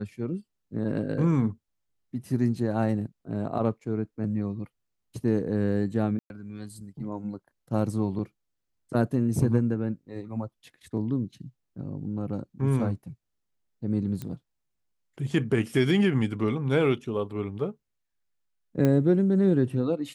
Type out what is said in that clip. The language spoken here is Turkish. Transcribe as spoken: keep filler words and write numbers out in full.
yaklaşıyoruz. Ee, Hı. Bitirince aynı e, Arapça öğretmenliği olur. İşte e, camilerde müezzinlik, imamlık tarzı olur. Zaten Hı hı. liseden de ben e, İmam Hatip çıkışlı olduğum için ya bunlara Hı. müsaitim. Temelimiz var. Peki beklediğin gibi miydi bölüm? Ne öğretiyorlardı bölümde? E, bölümde ne öğretiyorlar?